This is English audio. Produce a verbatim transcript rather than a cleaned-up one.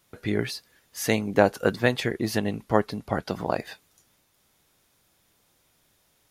appears, saying that adventure is an important part of life.